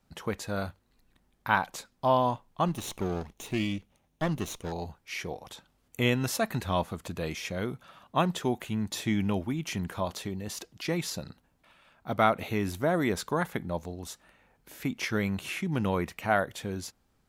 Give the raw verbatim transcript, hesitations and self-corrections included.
Twitter at r underscore t underscore short. In the second half of today's show, I'm talking to Norwegian cartoonist Jason about his various graphic novels featuring humanoid characters